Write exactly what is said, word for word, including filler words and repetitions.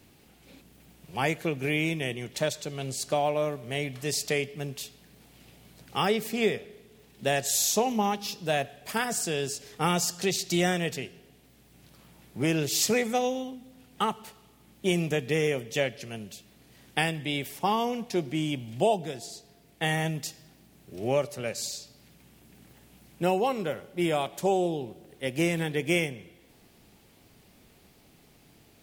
Michael Green, a New Testament scholar, made this statement: I fear that so much that passes as Christianity will shrivel up in the day of judgment and be found to be bogus and worthless. No wonder we are told again and again